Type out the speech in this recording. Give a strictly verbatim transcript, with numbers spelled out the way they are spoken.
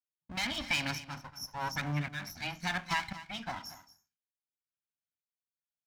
Many famous public schools and universities have a pact with Regals.